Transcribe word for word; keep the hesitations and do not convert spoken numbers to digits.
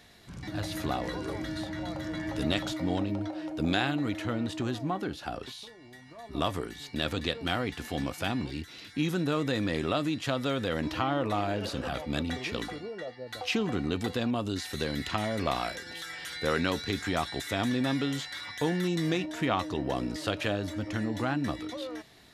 as flower rooms. The next morning, the man returns to his mother's house. Lovers never get married to form a family, even though they may love each other their entire lives and have many children. Children live with their mothers for their entire lives. There are no patriarchal family members, only matriarchal ones, such as maternal grandmothers.